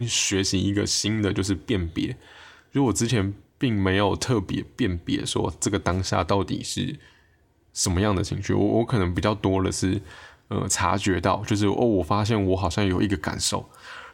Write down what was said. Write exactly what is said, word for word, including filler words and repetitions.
学习一个新的，就是辨别。就我之前并没有特别辨别说这个当下到底是什么样的情绪，我我可能比较多的是呃察觉到，就是哦，我发现我好像有一个感受，